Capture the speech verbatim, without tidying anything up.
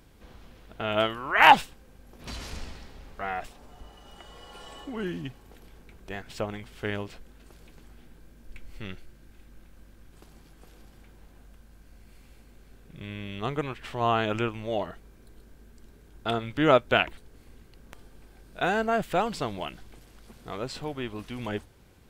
Uh, Wrath! Wrath. Whee! Damn, summoning failed. Hmm. Mm, I'm gonna try a little more. Um, be right back. And I found someone. Now let's hope he will do my